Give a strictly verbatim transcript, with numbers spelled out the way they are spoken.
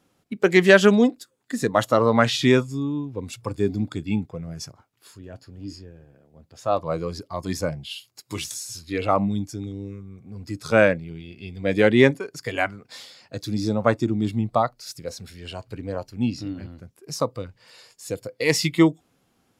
E para quem viaja muito, quer dizer, mais tarde ou mais cedo, vamos perdendo um bocadinho, quando não é, sei lá. Fui à Tunísia o ano passado, há dois, há dois anos. Depois de viajar muito no, no Mediterrâneo e, e no Médio Oriente, se calhar a Tunísia não vai ter o mesmo impacto se tivéssemos viajado primeiro à Tunísia. Uhum. Não é? Portanto, é só para... Certo, é assim que eu